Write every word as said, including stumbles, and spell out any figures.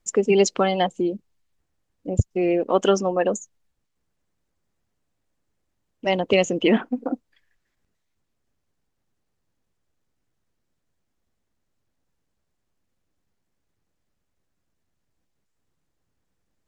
Es que sí les ponen así, este, otros números. Bueno, tiene sentido.